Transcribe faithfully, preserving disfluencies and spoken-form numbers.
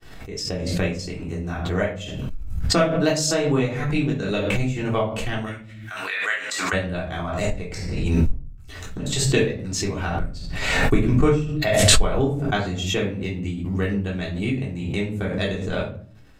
it stays facing in that direction. So let's say we're happy with the location of our camera and we're ready to render our epic scene. Let's just do it and see what happens. We can push F twelve as is shown in the render menu in the info editor,